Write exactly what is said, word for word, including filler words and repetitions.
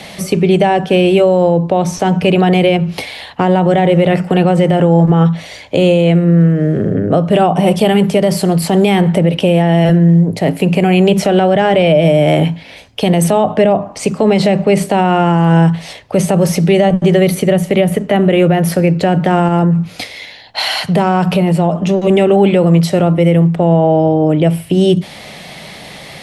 possibilità che io possa anche rimanere a lavorare per alcune cose da Roma. Ehm, però eh, chiaramente io adesso non so niente perché ehm, cioè, finché non inizio a lavorare, eh, che ne so, però siccome c'è questa, questa possibilità di doversi trasferire a settembre, io penso che già da, da che ne so, giugno-luglio comincerò a vedere un po' gli affitti